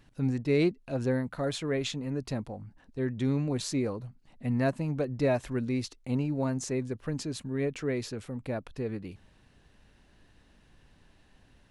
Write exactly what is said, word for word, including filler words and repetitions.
From the date of their incarceration in the temple, their doom was sealed, and nothing but death released anyone save the Princess Maria Theresa from captivity.